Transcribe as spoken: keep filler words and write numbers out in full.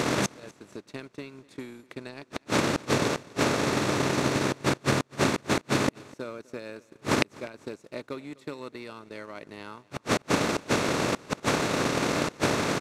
as it's attempting to connect. And so it says, it's got, it says Echo Utility on there right now.